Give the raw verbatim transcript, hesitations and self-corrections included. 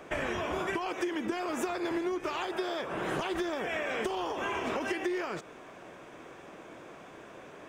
To ti mi dela zadnja minuta, ajde, ajde, to, ok, Dijaš.